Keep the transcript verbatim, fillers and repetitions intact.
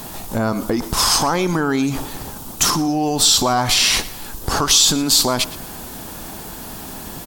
um, a primary tool slash person slash